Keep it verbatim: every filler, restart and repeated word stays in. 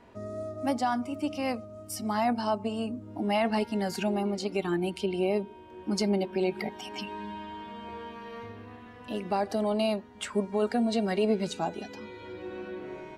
मैं जानती थी कि समायर भाभी उमैर भाई की नजरों में मुझे गिराने के लिए मुझे मैनिपुलेट करती थी। एक बार तो उन्होंने झूठ बोलकर मुझे मरी भी भिजवा दिया था।